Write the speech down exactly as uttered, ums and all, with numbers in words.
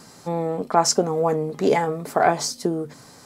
um, class ko ng one p m for us to